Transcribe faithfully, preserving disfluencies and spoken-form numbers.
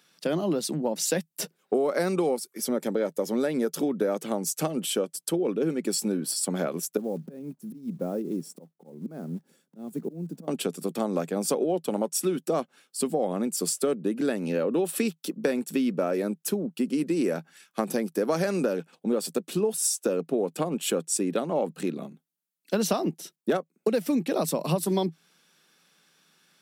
alldeles oavsett. Och ändå, som jag kan berätta, som länge trodde att hans tandkött tålde hur mycket snus som helst. Det var Bengt Wiberg i Stockholm. Men när han fick ont i tandköttet och tandläkaren sa åt honom att sluta, så var han inte så stöddig längre. Och då fick Bengt Wiberg en tokig idé. Han tänkte, vad händer om jag sätter plåster på tandköttsidan av prillan? Är det sant? Ja. Och det funkar alltså? Alltså man